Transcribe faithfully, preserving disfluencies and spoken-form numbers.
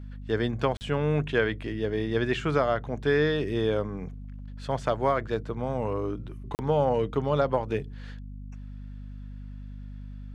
il y avait une tension, qu'il y avait, il y avait, il y avait des choses à raconter et euh, sans savoir exactement euh, comment, comment l'aborder.